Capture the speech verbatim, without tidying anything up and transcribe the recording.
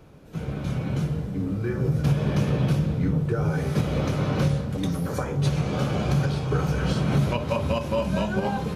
You live, you die, you fight as brothers.